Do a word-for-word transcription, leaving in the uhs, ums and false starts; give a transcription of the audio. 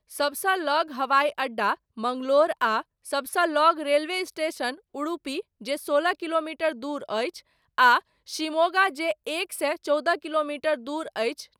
सबसँ लग हवाई अड्डा मंगलोर आ सबसँ लग रेलवे स्टेशन उडुपी जे सोलह किलोमीटर दूर अछि आ शिमोगा जे एक सए चौदह किलोमीटर दूर अछि।